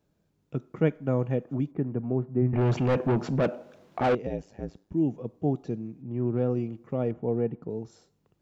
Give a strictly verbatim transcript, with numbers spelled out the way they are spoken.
A crackdown had weakened the most dangerous networks, but I S has proved a potent new rallying cry for radicals.